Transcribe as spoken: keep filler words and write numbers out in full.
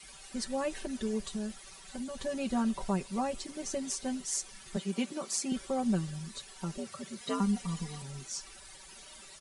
His wife and daughter had not only done quite right in this instance, but he did not see for a moment how they could have done otherwise.